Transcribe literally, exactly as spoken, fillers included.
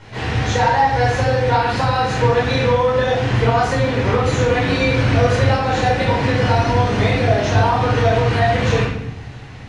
शाला Faisal Karsaz कोरगी road crossing road सुरंगी और उसके अलावा शहर के मुख्तलिफ इलाकों में शराब और जो है वो ट्रैफिक